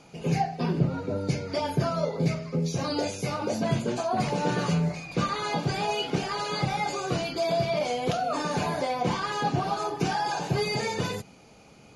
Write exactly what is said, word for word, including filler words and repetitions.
Let's go. Show me some respect. Oh, I thank God every day that I woke up feeling this.